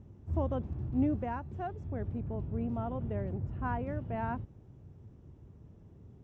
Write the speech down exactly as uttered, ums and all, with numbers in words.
Sold a new bathtubs where people have remodeled their entire bath.